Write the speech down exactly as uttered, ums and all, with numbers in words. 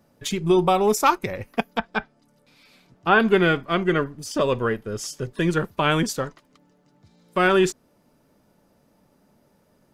a cheap little bottle of sake. I'm gonna I'm gonna celebrate this. That things are finally start finally.